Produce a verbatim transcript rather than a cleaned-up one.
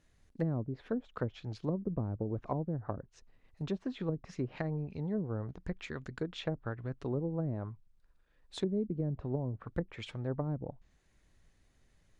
Now, these first Christians loved the Bible with all their hearts, and just as you like to see hanging in your room the picture of the Good Shepherd with the little lamb, so they began to long for pictures from their Bible.